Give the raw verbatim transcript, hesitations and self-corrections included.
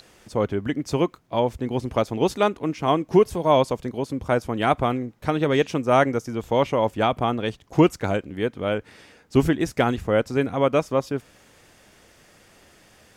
Heute. Wir blicken zurück auf den großen Preis von Russland und schauen kurz voraus auf den großen Preis von Japan. Kann euch aber jetzt schon sagen, dass diese Vorschau auf Japan recht kurz gehalten wird, weil so viel ist gar nicht vorherzusehen. Aber das, was wir